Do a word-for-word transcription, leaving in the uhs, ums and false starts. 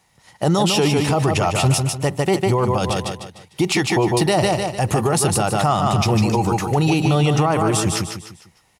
And they'll, and they'll show, show you coverage, coverage options, options that fit your budget. budget. Get your, Get your quote today at Progressive dot com to join the over twenty-eight million drivers who